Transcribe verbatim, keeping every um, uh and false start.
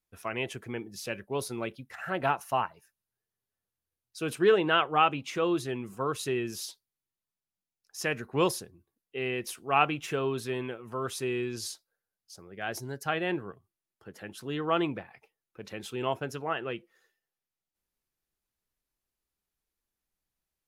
the financial commitment to Cedric Wilson, like you kind of got five. So it's really not Robbie Chosen versus Cedric Wilson. It's Robbie Chosen versus some of the guys in the tight end room, potentially a running back, potentially an offensive line. Like,